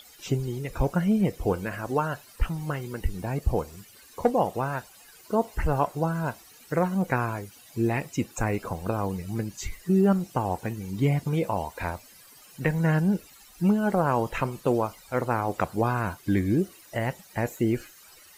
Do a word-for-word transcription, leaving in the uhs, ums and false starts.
ชิ้นนี้เนี่ยเขาก็ให้เหตุผลนะครับว่าทำไมมันถึงได้ผลเขาบอกว่าก็เพราะว่าร่างกายและจิตใจของเราเนี่ยมันเชื่อมต่อกันอย่างแยกไม่ออกครับดังนั้นเมื่อเราทำตัวราวกับว่าหรือ act as if